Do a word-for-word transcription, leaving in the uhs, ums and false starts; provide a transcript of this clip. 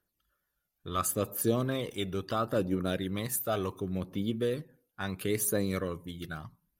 La stazione è dotata di una rimessa locomotive, anch'essa in rovina.